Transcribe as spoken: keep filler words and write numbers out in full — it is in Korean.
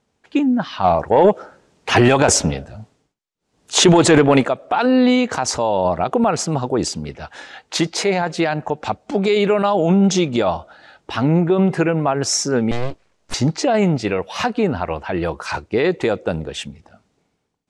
확인하러 달려갔습니다. 십오 절에 보니까 빨리 가서라고 말씀하고 있습니다. 지체하지 않고 바쁘게 일어나 움직여 방금 들은 말씀이 진짜인지를 확인하러 달려가게 되었던 것입니다.